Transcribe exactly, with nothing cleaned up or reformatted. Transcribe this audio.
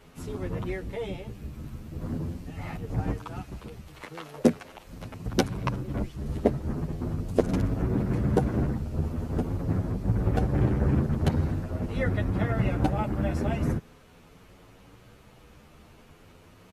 See where the deer came, and I decided not to continue. The deer can carry a lot less ice.